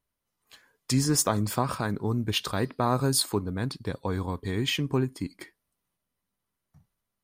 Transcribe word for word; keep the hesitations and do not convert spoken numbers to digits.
Dies ist einfach ein unbestreitbares Fundament der europäischen Politik.